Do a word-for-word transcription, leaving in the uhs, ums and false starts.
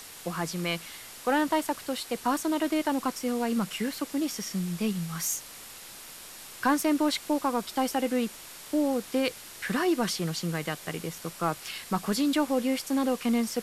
をはじめ、コロナ対策としてパーソナルデータの活用は今急速に進んでいます。感染防止効果が期待される一方で、プライバシーの侵害であったりですとか、まあ、個人情報流出などを懸念する